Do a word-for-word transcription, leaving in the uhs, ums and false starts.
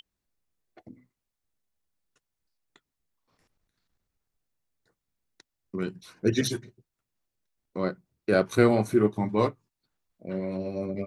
Oui. Et, qu'est-ce que- ouais. Et après, on fait le combat.